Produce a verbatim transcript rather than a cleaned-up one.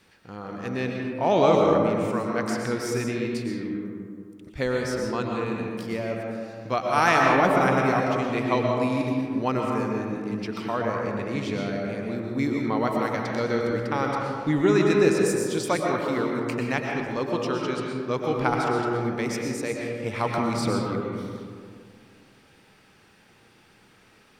Um, and then all over, I mean, from Mexico City to Paris and London and Kiev. But I, my wife and I had the opportunity to help lead one of them in, in Jakarta, Indonesia. And we, we, my wife and I got to go there three times. We really did this. It's just like we're here. We connect with local churches, local pastors, and we basically say, hey, how can we serve you?